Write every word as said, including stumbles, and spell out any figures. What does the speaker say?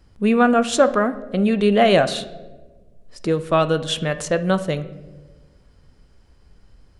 We want our supper and you delay us. Still Father De Smet said nothing.